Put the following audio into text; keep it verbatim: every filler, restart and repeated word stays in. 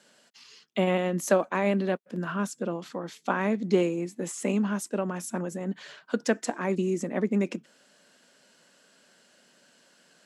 And so I ended up in the hospital for five days, the same hospital my son was in, hooked up to I Vs and everything they could